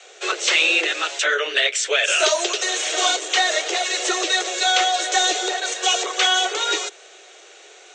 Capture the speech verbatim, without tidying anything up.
My chain and my turtleneck sweater. So this one's dedicated to them girls that let us flop around.